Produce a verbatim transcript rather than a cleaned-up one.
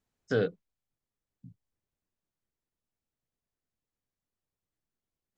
是